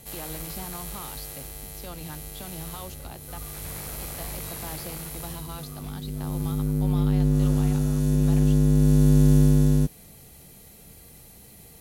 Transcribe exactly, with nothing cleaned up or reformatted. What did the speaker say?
lattialle, niin sehän on haaste. Se on ihan, se on ihan hauskaa, että, että, että pääsee niin kuin vähän haastamaan sitä omaa, omaa ajattelua ja